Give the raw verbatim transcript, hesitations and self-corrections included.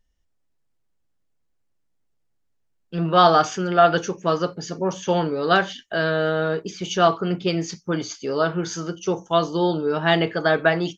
Valla sınırlarda çok fazla pasaport sormuyorlar. Ee, İsviçre halkının kendisi polis diyorlar. Hırsızlık çok fazla olmuyor. Her ne kadar ben ilk